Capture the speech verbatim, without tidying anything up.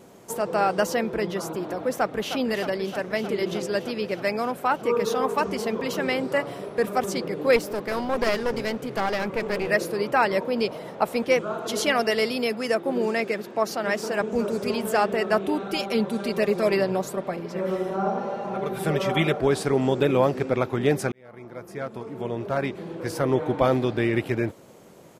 È stata da sempre gestita, questo a prescindere dagli interventi legislativi che vengono fatti e che sono fatti semplicemente per far sì che questo, che è un modello, diventi tale anche per il resto d'Italia, quindi affinché ci siano delle linee guida comune che possano essere appunto utilizzate da tutti e in tutti i territori del nostro Paese. La protezione civile può essere un modello anche per l'accoglienza, lei ha ringraziato i volontari che stanno occupando dei richiedenti.